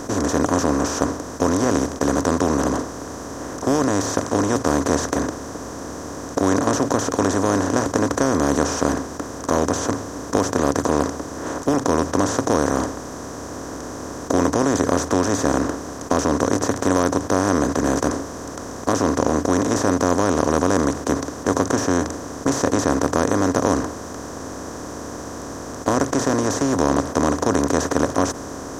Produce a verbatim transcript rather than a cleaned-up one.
Ihmisen asunnossa on jäljittelemätön tunnelma. Huoneissa on jotain kesken. Kuin asukas olisi vain lähtenyt käymään jossain. Kaupassa, postilaatikolla, ulkoiluttamassa koiraa. Kun poliisi astuu sisään, asunto itsekin vaikuttaa hämmentyneeltä. Asunto on kuin isäntää vailla oleva lemmikki, joka kysyy, missä isäntä tai emäntä on. Arkisen ja siivoamattoman kodin keskelle astuu.